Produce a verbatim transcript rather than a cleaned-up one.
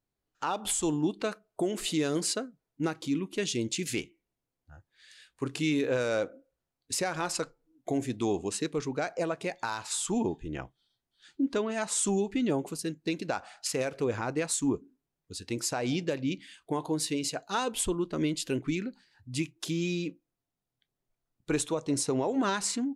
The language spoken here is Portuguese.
absoluta confiança naquilo que a gente vê. Porque uh, se a raça convidou você para julgar, ela quer a sua opinião. Então é a sua opinião que você tem que dar. Certo ou errado é a sua. Você tem que sair dali com a consciência absolutamente tranquila de que prestou atenção ao máximo